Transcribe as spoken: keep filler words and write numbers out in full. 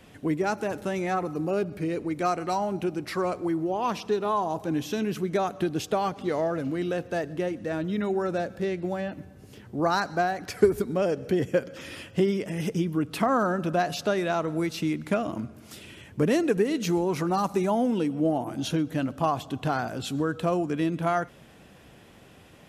We got that thing out of the mud pit. We got it onto the truck. We washed it off. And as soon as we got to the stockyard and we let that gate down, you know where that pig went? Right back to the mud pit. He, he returned to that state out of which he had come. But individuals are not the only ones who can apostatize. We're told that entire